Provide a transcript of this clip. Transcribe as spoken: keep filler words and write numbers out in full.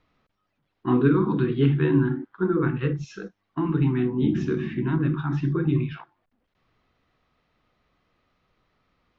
En dehors de Jerven Konovalets, Ondřej Mělník fut l'un des principaux dirigeants.